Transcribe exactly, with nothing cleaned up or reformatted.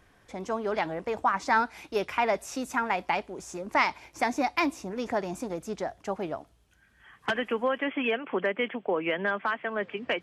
城中有两个人被划伤，也开了七枪来逮捕嫌犯。详细案情立刻连线给记者周慧荣。好的，主播，就是盐埔的这处果园呢，发生了警匪